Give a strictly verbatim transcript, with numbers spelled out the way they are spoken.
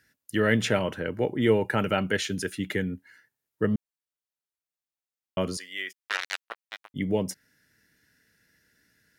your own childhood, what were your kind of ambitions, if you can remember as a youth you wanted?